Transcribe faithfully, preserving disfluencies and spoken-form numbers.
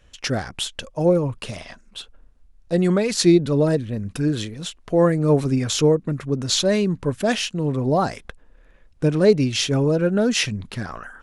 straps to oil cans. And you may see delighted enthusiasts poring over the assortment with the same professional delight that ladies show at an ocean counter.